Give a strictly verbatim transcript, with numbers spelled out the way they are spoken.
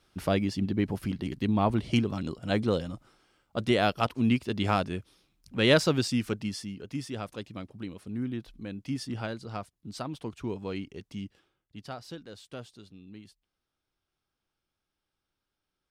Feiges I M D B-profil. Det er Marvel hele vejen ned. Han har ikke lavet andet. Og det er ret unikt, at de har det. Hvad jeg så vil sige for D C, og D C har haft rigtig mange problemer for nyligt, men D C har altid haft den samme struktur, hvor I, at de, de tager selv deres største, sådan, mest